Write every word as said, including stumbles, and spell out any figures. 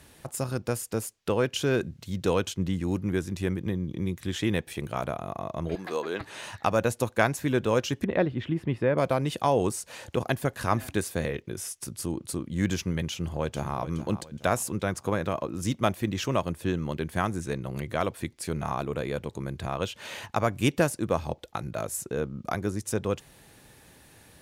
Tatsache, dass das Deutsche, die Deutschen, die Juden, wir sind hier mitten in, in den Klischeenäpfchen gerade äh, am Rumwirbeln, aber dass doch ganz viele Deutsche, ich bin ehrlich, ich schließe mich selber da nicht aus, doch ein verkrampftes Verhältnis zu, zu, zu jüdischen Menschen heute haben. Und das, und dann sieht man, finde ich, schon auch in Filmen und in Fernsehsendungen, egal ob fiktional oder eher dokumentarisch. Aber geht das überhaupt anders äh, angesichts der deutschen